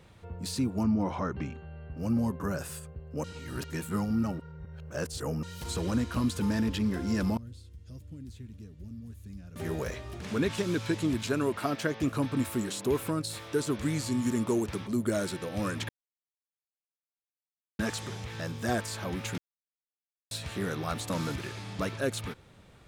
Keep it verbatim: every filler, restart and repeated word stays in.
You see, one more heartbeat, one more breath, one year if you don't know. That's so. So when it comes to managing your E M Rs, HealthPoint is here to get one more thing out of your way. When it came to picking a general contracting company for your storefronts, there's a reason you didn't go with the blue guys or the orange guys. Expert, and that's how we treat here at Limestone Limited, like expert.